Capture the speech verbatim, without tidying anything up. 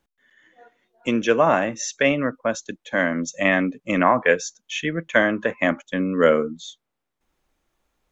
In July, Spain requested terms and, in August, she returned to Hampton Roads.